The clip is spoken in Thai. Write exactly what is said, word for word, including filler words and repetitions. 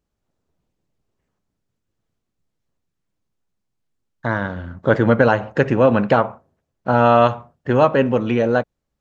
อ่าก็ถือไม่เป็นไรก็ถือว่าเหมือนกับเอ่อถือว่าเป็นบทเรียนแล้ว